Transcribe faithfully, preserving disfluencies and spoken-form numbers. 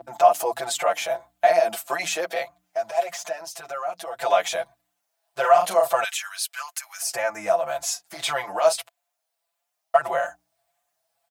thoughtful construction, and free shipping, and that extends to their outdoor collection. Their outdoor furniture is built to withstand the elements, featuring rust hardware,